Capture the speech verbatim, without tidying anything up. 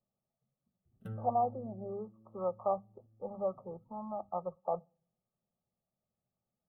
Can I be used to request invocation of a sub